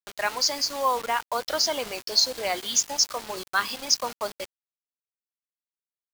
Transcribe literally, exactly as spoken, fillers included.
encontramos en su obra otros elementos surrealistas como imágenes con contenido